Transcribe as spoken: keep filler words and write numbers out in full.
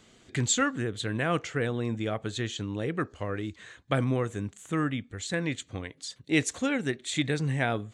Conservatives are now trailing the opposition Labour Party by more than thirty percentage points. It's clear that she doesn't have